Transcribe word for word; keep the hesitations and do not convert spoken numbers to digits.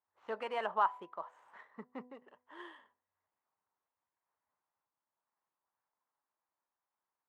Yo quería los básicos.